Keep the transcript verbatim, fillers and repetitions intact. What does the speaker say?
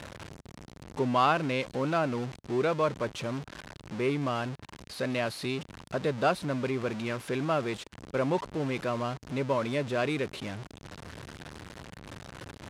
ਕੁਮਾਰ ਨੇ ਉਨ੍ਹਾਂ ਨੂੰ ਪੂਰਬ ਔਰ ਪੱਛਮ, ਬੇਈਮਾਨ, ਸੰਨਿਆਸੀ ਅਤੇ ਦਸ ਨੰਬਰੀ ਵਰਗੀਆਂ ਫਿਲਮਾਂ ਵਿੱਚ ਪ੍ਰਮੁੱਖ ਭੂਮਿਕਾਵਾਂ ਨਿਭਾਉਣੀਆਂ ਜਾਰੀ ਰੱਖੀਆਂ।